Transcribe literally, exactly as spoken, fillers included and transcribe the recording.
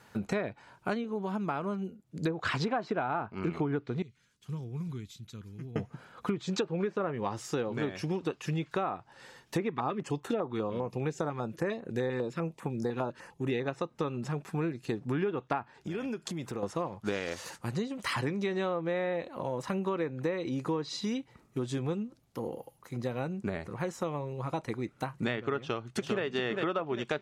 한테 아니 이거 뭐 한 만 원 내고 가져가시라 이렇게 음. 올렸더니 전화가 오는 거예요 진짜로. 그리고 진짜 동네 사람이 왔어요. 네. 주고 주니까 되게 마음이 좋더라고요. 음. 동네 사람한테 내 상품 내가 우리 애가 썼던 상품을 이렇게 물려줬다 이런 네. 느낌이 들어서 네. 완전히 좀 다른 개념의 어, 상거래인데 이것이 요즘은 또 굉장한 네. 활성화가 되고 있다. 네, 그렇죠. 특히나 그렇죠. 이제 특히나 그러다 보니까